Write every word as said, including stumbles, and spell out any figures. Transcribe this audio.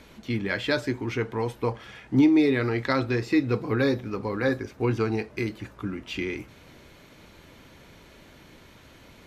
А сейчас их уже просто немерено, и каждая сеть добавляет и добавляет использование этих ключей.